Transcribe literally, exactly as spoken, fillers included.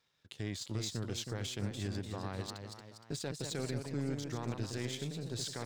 Case listener discretion is advised. This episode includes dramatizations and discussion